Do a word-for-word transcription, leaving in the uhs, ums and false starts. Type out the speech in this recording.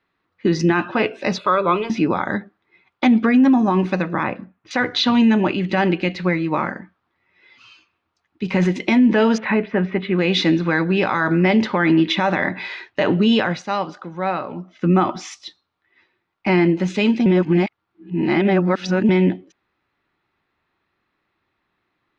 who's not quite as far along as you are, and bring them along for the ride. Start showing them what you've done to get to where you are. Because it's in those types of situations where we are mentoring each other that we ourselves grow the most. And the same thing when